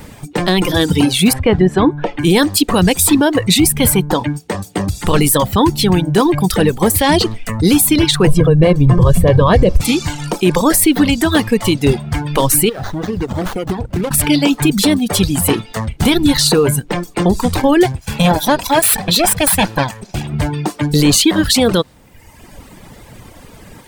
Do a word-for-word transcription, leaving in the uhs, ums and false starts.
Un grain de riz jusqu'à deux ans et un petit pois maximum jusqu'à sept ans. Pour les enfants qui ont une dent contre le brossage, laissez-les choisir eux-mêmes une brosse à dents adaptée et brossez-vous les dents à côté d'eux. Pensez à changer de brosse à dents lorsqu'elle a été bien utilisée. Dernière chose, on contrôle et on rebrosse jusqu'à sept ans. Les chirurgiens dentistes